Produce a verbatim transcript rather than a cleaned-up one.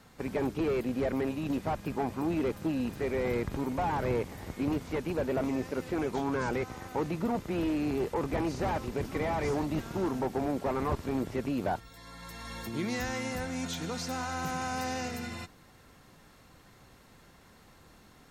Cantieri di Armellini fatti confluire qui per eh, turbare l'iniziativa dell'amministrazione comunale o di gruppi organizzati per creare un disturbo comunque alla nostra iniziativa. I miei amici lo sai,